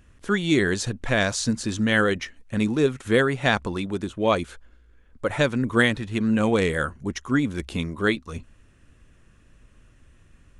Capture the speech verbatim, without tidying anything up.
Three years had passed since his marriage, and he lived very happily with his wife, but heaven granted him no heir, which grieved the king greatly.